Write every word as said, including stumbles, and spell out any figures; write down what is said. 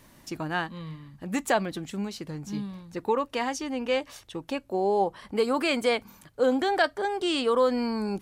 지거나 음. 늦잠을 좀 주무시든지 음. 이제 그렇게 하시는 게 좋겠고 근데 요게 이제 은근과 끈기 요런